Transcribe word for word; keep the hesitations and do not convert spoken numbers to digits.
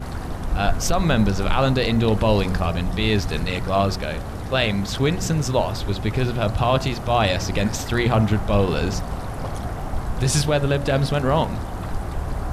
Uh, some members of Allender Indoor Bowling Club in Bearsden near Glasgow claim Swinson's loss was because of her party's bias against three hundred bowlers. This is where the Lib Dems went wrong.